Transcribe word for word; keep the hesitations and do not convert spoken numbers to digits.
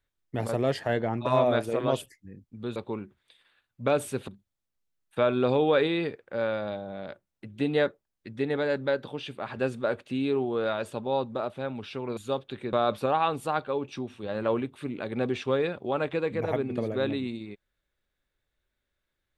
ما ما يحصلهاش حاجة، اه ما عندها زي يحصلهاش مصل يعني. بذا كله. بس ف... فاللي هو ايه آه الدنيا الدنيا بدأت بقى تخش في احداث بقى كتير وعصابات بقى فاهم، والشغل بالظبط كده. فبصراحة انصحك قوي تشوفه يعني، لو ليك في الاجنبي شوية، وانا كده كده بحب طب بالنسبة الأجنبي. لي